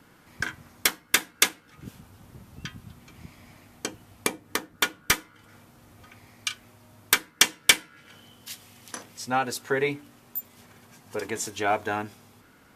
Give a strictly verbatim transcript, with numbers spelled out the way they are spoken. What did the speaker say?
It's not as pretty, but it gets the job done.